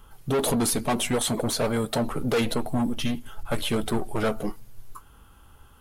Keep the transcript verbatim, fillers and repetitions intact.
D'autres de ses peintures sont conservées au temple Daitoku-ji à Kyoto, au Japon.